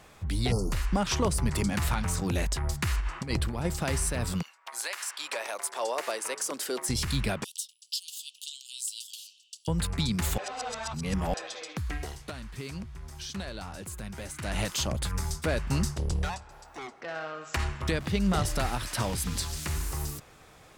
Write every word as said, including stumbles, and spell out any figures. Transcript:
B A, mach Schluss mit dem Empfangsroulette. Mit Wi-Fi sieben. sechs Gigahertz Power bei sechsundvierzig Gigabit. Und Beamform im Haus. Dein Ping schneller als dein bester Headshot. Wetten? Der Pingmaster achttausend.